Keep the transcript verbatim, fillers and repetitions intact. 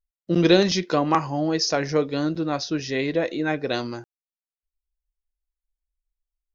Um grande cão marrom está jogando na sujeira e na grama.